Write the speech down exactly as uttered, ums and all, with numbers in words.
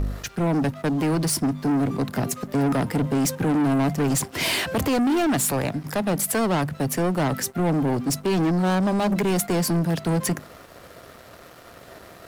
prom, bet pat divdesmit un varbūt kāds pat ilgāk ir bijis prom no Latvijas. Par tiem iemesliem, kāpēc cilvēki pēc ilgākas prombūtnes pieņem lēmumu atgriezties un par to, cik